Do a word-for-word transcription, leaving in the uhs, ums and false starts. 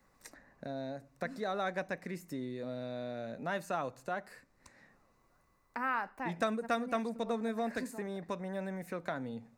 E, taki ala Agatha Christie, e, Knives Out, tak? A, tak. I tam, tam, tam był podobny wątek z tymi podmienionymi fiolkami.